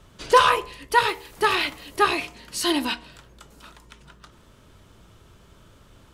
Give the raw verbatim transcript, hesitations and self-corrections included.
Die! Die! Die! Die! Son of a...